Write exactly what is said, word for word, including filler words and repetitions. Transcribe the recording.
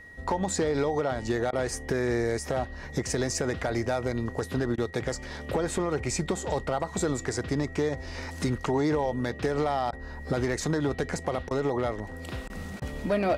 ¿Cómo se logra llegar a este, esta excelencia de calidad en cuestión de bibliotecas? ¿Cuáles son los requisitos o trabajos en los que se tiene que incluir o meter la, la dirección de bibliotecas para poder lograrlo? Bueno,